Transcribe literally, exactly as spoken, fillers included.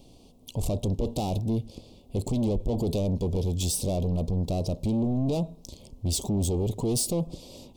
ho fatto un po' tardi e quindi ho poco tempo per registrare una puntata più lunga, mi scuso per questo.